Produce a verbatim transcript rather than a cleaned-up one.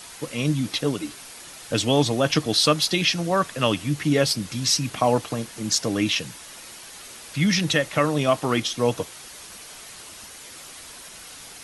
and utility, as well as electrical substation work and all U P S and D C power plant installation. Fusion Tech currently operates throughout the